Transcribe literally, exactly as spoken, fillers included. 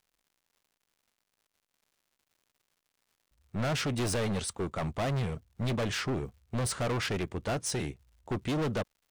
Нашу дизайнерскую компанию, небольшую, но с хорошей репутацией, купила до